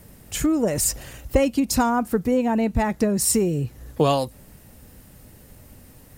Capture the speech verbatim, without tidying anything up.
Trulis. Thank you, Tom, for being on Impact O C. Well,